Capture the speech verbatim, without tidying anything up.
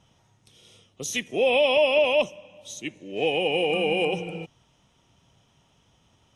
Si può, si può.